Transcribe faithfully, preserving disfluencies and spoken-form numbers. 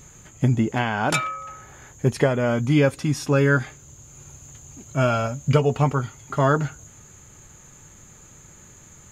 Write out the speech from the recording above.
in the ad. It's got a D F T Slayer uh, double pumper carb.